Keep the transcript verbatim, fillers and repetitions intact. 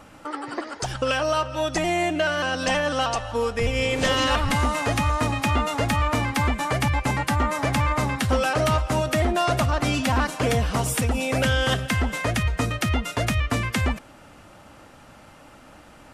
लेला पुदीना लेला पुदीना लेला पुदीना भरिया के हसीना।